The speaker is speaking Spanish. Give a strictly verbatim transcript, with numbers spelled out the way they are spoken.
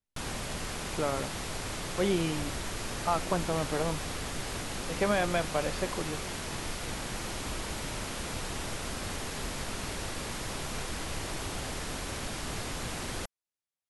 Claro. Oye, y- ah, cuéntame, perdón. Es que me, me parece curioso.